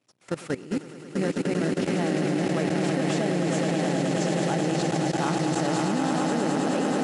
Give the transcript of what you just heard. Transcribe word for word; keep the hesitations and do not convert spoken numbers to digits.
for free. We are pretty much and like subscriptions and live docs.